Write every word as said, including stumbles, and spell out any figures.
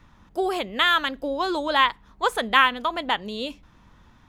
กูเห็นหน้ามันกูก็รู้แล้วว่าสันดานมันต้องเป็นแบบนี้